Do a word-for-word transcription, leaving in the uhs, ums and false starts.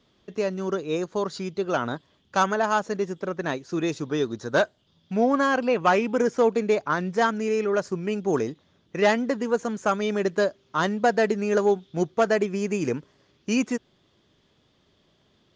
ആയിരത്തി അഞ്ഞൂറ് A four ഷീറ്റുകളാണ് കമലഹാസന്റെ ചിത്രത്തിനായി സുരേഷ് ഉപയോഗിച്ചത്. മൂന്നാറിലെ വൈബ് റിസോർട്ടിന്റെ അഞ്ചാം നിലയിലുള്ള സ്വിമ്മിംഗ് പൂളിൽ രണ്ട് ദിവസം സമയമെടുത്ത് അൻപതടി നീളവും മുപ്പതടി വീതിയിലും ഈ